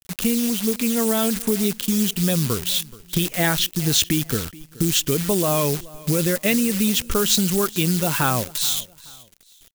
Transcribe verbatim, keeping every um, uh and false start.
The king was looking around for the accused members. He asked the speaker, who stood below, whether any of these persons were in the house.